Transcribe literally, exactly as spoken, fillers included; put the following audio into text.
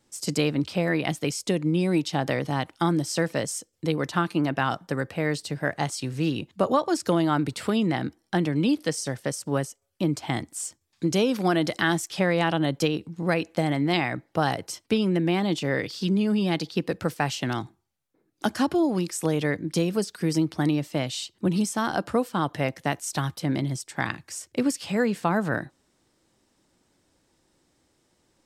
to Dave and Carrie as they stood near each other that on the surface, they were talking about the repairs to her S U V. But what was going on between them underneath the surface was intense. Dave wanted to ask Carrie out on a date right then and there, but being the manager, he knew he had to keep it professional. A couple of weeks later, Dave was cruising Plenty of Fish when he saw a profile pic that stopped him in his tracks. It was Carrie Farver.